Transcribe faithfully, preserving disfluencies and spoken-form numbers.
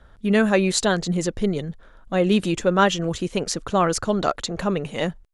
You know how you stand in his opinion. I leave you to imagine what he thinks of Clara's conduct in coming here.